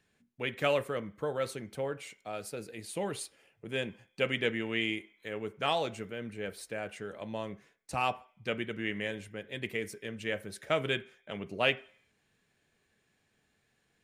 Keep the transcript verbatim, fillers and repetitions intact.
Wade Keller from Pro Wrestling Torch uh, says a source within W W E uh, with knowledge of M J F's stature among top W W E management indicates that M J F is coveted and would like